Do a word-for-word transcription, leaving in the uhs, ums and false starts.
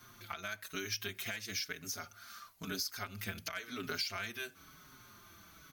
allergrößte Kirchenschwänzer und es kann kein Teufel unterscheiden,